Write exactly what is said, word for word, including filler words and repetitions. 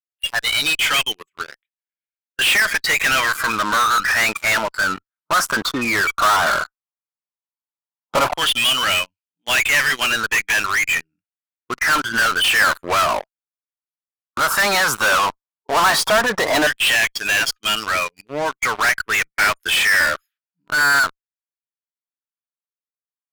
had any trouble with Rick. The sheriff had taken over from the murdered Hank Hamilton less than two years prior. But of course Monroe, like everyone in the Big Bend region, would come to know the sheriff well. The thing is, though, when I started to interject and ask Monroe more directly about the sheriff, uh,